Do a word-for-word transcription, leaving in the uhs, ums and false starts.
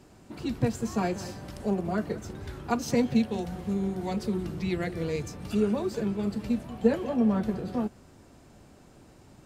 Keep pesticides on the market are the same people who want to deregulate G M Os and want to keep them on the market as well.